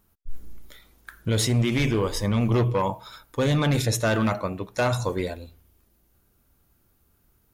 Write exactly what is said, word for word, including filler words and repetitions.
Los individuos en un grupo pueden manifestar una conducta jovial.